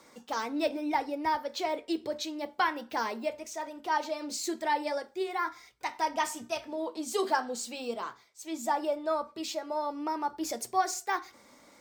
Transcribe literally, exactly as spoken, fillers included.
Nie je na večer i počinje panika, jer tek sad im kažem sutra je lektira, tata gasi tekmu i zuha mu svira. Svi zajedno pišemo, mama pisac posta.